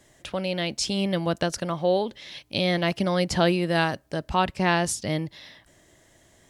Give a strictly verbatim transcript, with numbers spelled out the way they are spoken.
twenty nineteen and what that's going to hold. And I can only tell you that the podcast and